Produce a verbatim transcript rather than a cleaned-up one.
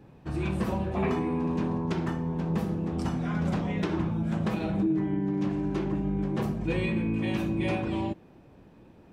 Baby can't get no